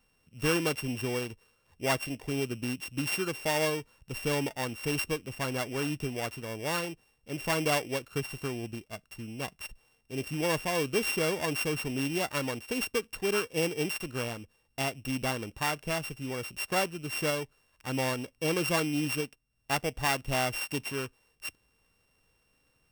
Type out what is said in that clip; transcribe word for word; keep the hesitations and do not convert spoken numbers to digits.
very much enjoyed watching Queen of the Beach. Be sure to follow the film on Facebook to find out where you can watch it online and find out what Christopher will be up to next. And if you want to follow this show on social media, I'm on Facebook, Twitter, and Instagram at D Diamond Podcast. If you want to subscribe to the show, I'm on Amazon Music, Apple Podcasts, Stitcher,